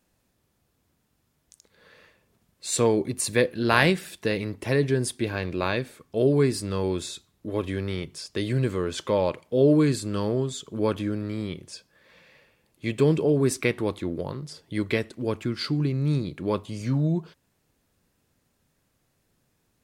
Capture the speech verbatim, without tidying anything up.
So it's ve- life, the intelligence behind life, always knows what you need. The universe, God, always knows what you need. You don't always get what you want. You get what you truly need, what you